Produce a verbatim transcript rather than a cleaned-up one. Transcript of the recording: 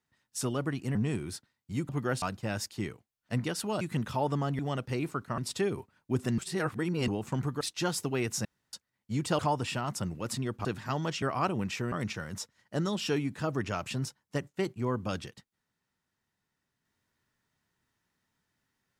Celebrity Internews, you can progress Podcast Q. And guess what? You can call them on you want to pay for cards too, with the free manual from Progress, just the way it sounds. You tell call the shots on what's in your pocket, how much your auto insurance, insurance, and they'll show you coverage options that fit your budget.